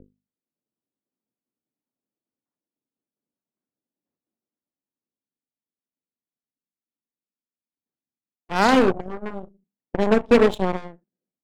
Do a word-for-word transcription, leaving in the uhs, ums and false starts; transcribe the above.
Ay, no, pero no quiero llorar.